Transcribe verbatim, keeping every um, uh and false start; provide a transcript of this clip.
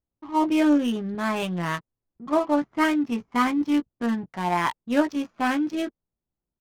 ほ病院前が午後さんじさんじゅっぷんからよじさんじゅっぷん